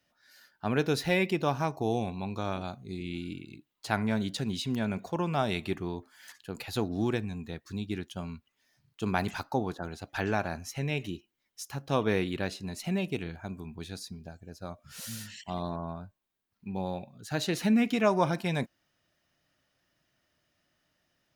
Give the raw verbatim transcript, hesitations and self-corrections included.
아무래도 새해기도 하고 뭔가 이 작년 이천이십 년은 코로나 얘기로 좀 계속 우울했는데 분위기를 좀 좀 많이 바꿔보자. 그래서 발랄한 새내기 스타트업에 일하시는 새내기를 한 분 모셨습니다. 그래서 음. 어, 뭐 사실 새내기라고 하기에는